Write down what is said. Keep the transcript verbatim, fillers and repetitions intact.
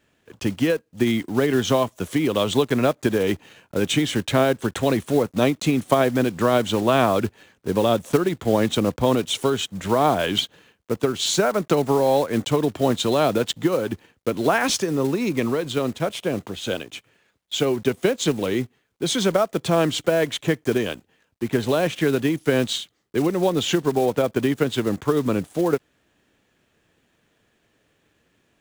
to get the Raiders off the field. I was looking it up today. Uh, the Chiefs are tied for twenty-fourth, nineteen five-minute drives allowed. They've allowed thirty points on opponents' first drives, but they're seventh overall in total points allowed. That's good, but last in the league in red zone touchdown percentage. So defensively, this is about the time Spags kicked it in, because last year the defense, they wouldn't have won the Super Bowl without the defensive improvement in four to